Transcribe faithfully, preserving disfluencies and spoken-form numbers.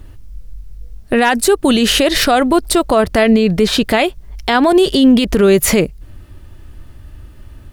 রাজ্য পুলিশের সর্বোচ্চ কর্তার নির্দেশিকায় এমনই ইঙ্গিত রয়েছে।